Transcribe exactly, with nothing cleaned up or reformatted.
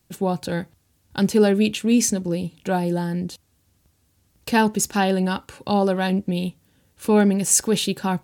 of water until I reach reasonably dry land. Kelp is piling up all around me, forming a squishy carpet